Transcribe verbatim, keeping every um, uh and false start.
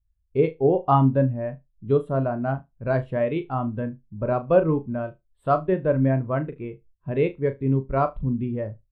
ਇਹ ਉਹ ਆਮਦਨ ਹੈ ਜੋ ਸਾਲਾਨਾ ਰਾਸ਼ਾਇਰੀ ਆਮਦਨ ਬਰਾਬਰ ਰੂਪ ਨਾਲ ਸਭ ਦੇ ਦਰਮਿਆਨ ਵੰਡ ਕੇ ਹਰੇਕ ਵਿਅਕਤੀ ਨੂੰ ਪ੍ਰਾਪਤ ਹੁੰਦੀ ਹੈ।